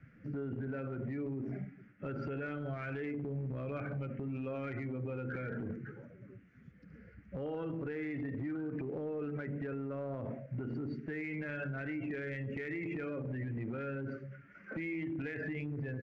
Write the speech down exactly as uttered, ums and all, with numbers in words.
de la Dios. Assalamu alaikum wa rahmatullahi wa barakatuh. All praise is due to Almighty Allah, the sustainer, nourisher and cherisher of the universe. Peace, blessings and